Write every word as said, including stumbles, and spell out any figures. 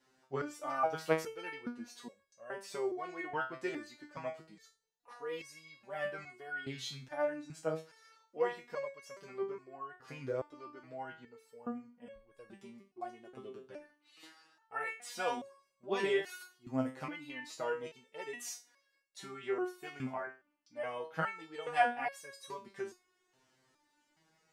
was uh, the flexibility with this tool. Alright, so one way to work with it is you could come up with these crazy, random variation patterns and stuff, or you could come up with something a little bit more cleaned up, a little bit more uniform, and with everything lining up a little bit better. Alright, so what if you want to come in here and start making edits to your filling art? Now, currently we don't have access to it because